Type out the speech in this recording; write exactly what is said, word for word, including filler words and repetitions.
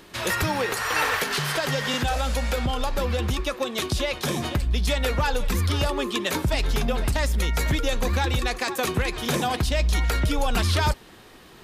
Let's do it. Staja jina langu mbemo labda uliandike kwenye cheki. Ni general ukisikia mwingine feki. Don't test me, speed yangu kali inakata breki. Na wacheki, kiwa na shout